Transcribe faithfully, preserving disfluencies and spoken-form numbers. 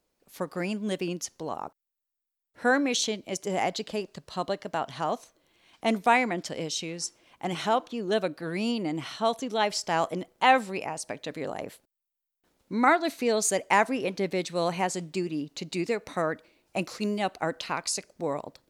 for Green Living's blog. Her mission is to educate the public about health, environmental issues, and help you live a green and healthy lifestyle in every aspect of your life. Marla feels that every individual has a duty to do their part in cleaning up our toxic world.